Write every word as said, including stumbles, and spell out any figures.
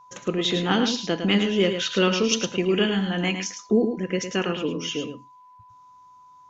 provisionals d'admesos i exclosos que figuren en l'annex u d'aquesta resolució.